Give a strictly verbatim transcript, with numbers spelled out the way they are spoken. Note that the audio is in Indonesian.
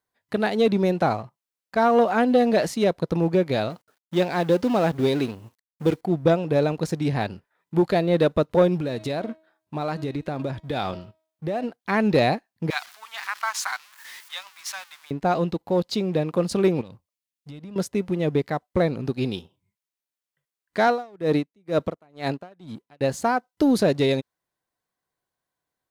Kenanya di mental. Kalau Anda nggak siap ketemu gagal, yang ada tuh malah dwelling, berkubang dalam kesedihan. Bukannya dapat poin belajar, malah jadi tambah down. Dan Anda nggak punya atasan yang bisa diminta untuk coaching dan konseling loh. Jadi mesti punya backup plan untuk ini. Kalau dari tiga pertanyaan tadi ada satu saja yang